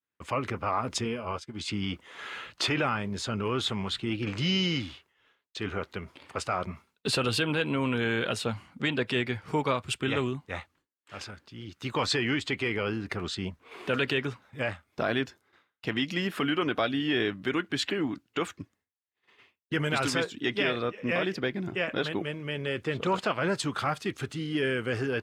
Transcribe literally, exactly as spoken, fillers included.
folk er parat til at, skal vi sige, tilegne sig noget, som måske ikke lige tilhørte dem fra starten. Så der er simpelthen nogle øh, altså, vintergække huggere på spil ja, derude? Ja, altså de, de går seriøst til gækkeriet, kan du sige. Der bliver gækket? Ja. Dejligt. Kan vi ikke lige for lytterne bare lige, øh, vil du ikke beskrive duften? Jamen hvis altså, du, hvis du, jeg giver ja, dig den ja, bare lige tilbage her. Ja, Værsgo. men, men, men den dufter relativt kraftigt, fordi, øh, hvad hedder